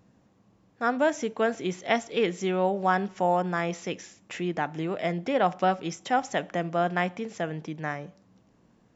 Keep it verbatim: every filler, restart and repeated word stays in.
number sequence is S eight zero one four nine six three W and date of birth is twelve September nineteen seventy nine